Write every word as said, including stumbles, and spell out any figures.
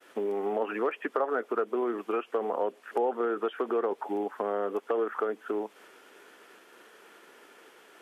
Możliwości prawne, które były już zresztą od połowy zeszłego roku, zostały w końcu